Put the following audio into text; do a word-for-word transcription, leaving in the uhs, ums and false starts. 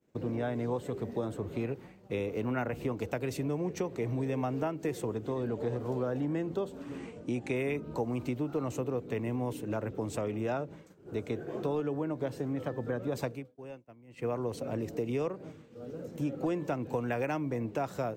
Oportunidades de negocios que puedan surgir eh, en una región que está creciendo mucho, que es muy demandante, sobre todo de lo que es el rubro de alimentos, y que como instituto nosotros tenemos la responsabilidad de que todo lo bueno que hacen nuestras cooperativas aquí puedan también llevarlos al exterior, y cuentan con la gran ventaja